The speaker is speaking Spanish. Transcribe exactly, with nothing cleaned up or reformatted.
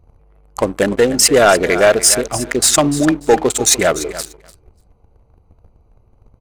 con tendencia a agregarse aunque son muy poco sociables.